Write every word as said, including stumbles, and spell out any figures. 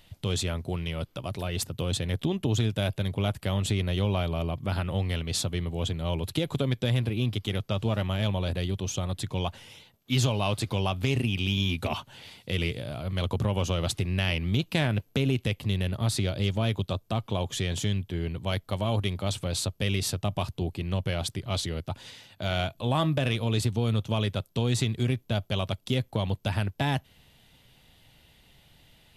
toisiaan kunnioittavat lajista toiseen. Ja tuntuu siltä, että niin kuin lätkä on siinä jollain lailla vähän ongelmissa viime vuosina ollut. Kiekkotoimittaja Henri Inke kirjoittaa tuoreemman Elmo-lehden jutussaan otsikolla isolla otsikolla Veriliiga, eli melko provosoivasti näin. Mikään pelitekninen asia ei vaikuta taklauksien syntyyn, vaikka vauhdin kasvaessa pelissä tapahtuukin nopeasti asioita. Lamberi olisi voinut valita toisin, yrittää pelata kiekkoa, mutta hän päätti